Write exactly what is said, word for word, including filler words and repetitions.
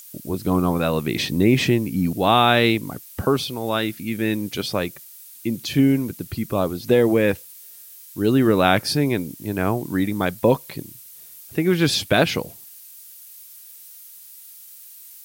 what's going on with Elevation Nation, E Y, my personal life, even just like in tune with the people I was there with, really relaxing and, you know, reading my book. And I think it was just special.